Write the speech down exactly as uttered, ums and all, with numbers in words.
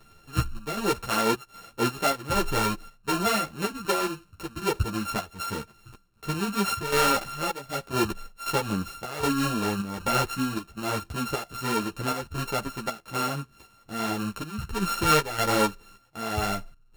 They were cowards, or you got the military, but yeah, maybe going to be a police officer. Can you just share how the heck would someone follow you or know about you at Canals Police Officer or the Canals Police Officer dot com? Um, can you please share that of, uh,